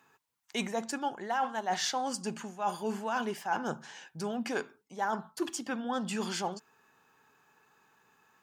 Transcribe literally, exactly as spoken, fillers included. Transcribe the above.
Exactement. Là, on a la chance de pouvoir revoir les femmes. Donc, il y a un tout petit peu moins d'urgence.